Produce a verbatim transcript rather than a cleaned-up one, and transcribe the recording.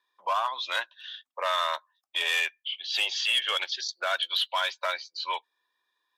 Barros, né, para é, sensível à necessidade dos pais estarem se deslocando